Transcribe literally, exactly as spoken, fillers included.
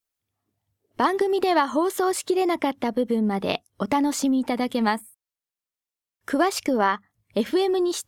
番組では放送しきれなかった部分までお楽しみいただけます。詳しくは エフエム 西